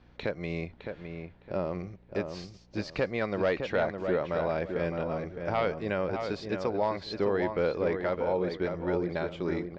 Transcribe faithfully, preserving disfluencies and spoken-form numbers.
kept me, kept me. Um, it's just kept me on the right track throughout my life, and um, how you know, it's just it's a long story, but like I've always been really naturally